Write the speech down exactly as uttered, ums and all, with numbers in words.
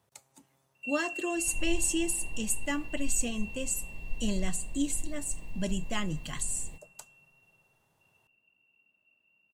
Cuatro especies están presentes en las Islas Británicas.